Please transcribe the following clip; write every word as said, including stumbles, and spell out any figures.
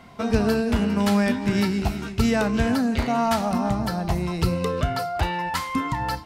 නොඇටි යන කාලේ